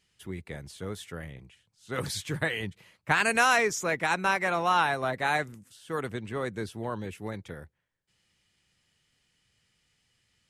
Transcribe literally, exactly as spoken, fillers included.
this weekend. So strange. So strange. Kind of nice. Like, I'm not going to lie. Like, I've sort of enjoyed this warmish winter.